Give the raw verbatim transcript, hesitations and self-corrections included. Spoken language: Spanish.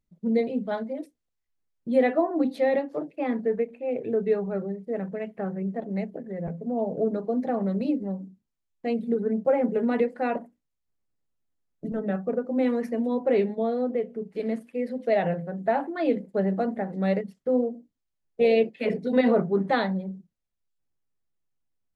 de mi infancia. Y era como muy chévere porque antes de que los videojuegos estuvieran conectados a internet, pues era como uno contra uno mismo. O sea, incluso, por ejemplo, en Mario Kart, no me acuerdo cómo se llama este modo, pero hay un modo donde tú tienes que superar al fantasma y después el fantasma eres tú, eh, que es tu mejor puntaje.